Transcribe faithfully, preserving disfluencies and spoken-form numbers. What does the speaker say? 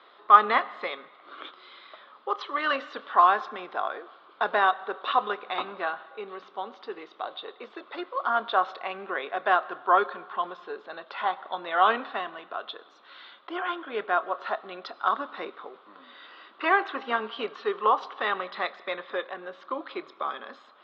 by NatSem. What's really surprised me, though, about the public anger in response to this budget is that people aren't just angry about the broken promises and attack on their own family budgets. They're angry about what's happening to other people. Mm. Parents with young kids who've lost family tax benefit and the school kids bonus